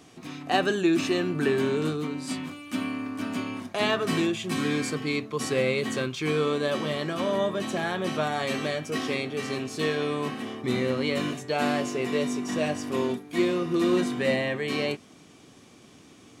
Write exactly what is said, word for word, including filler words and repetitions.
Evolution blues. Evolution blues. Some people say it's untrue that when over time environmental changes ensue, millions die, say the successful few whose variation